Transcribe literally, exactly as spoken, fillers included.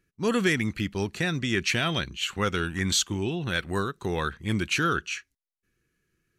Motivating people can be a challenge, whether in school, at work, or in the church.